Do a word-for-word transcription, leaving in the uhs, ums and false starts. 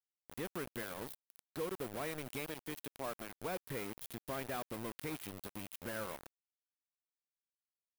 different barrels, go to the Wyoming Game and Fish Department webpage to find out the locations of each barrel.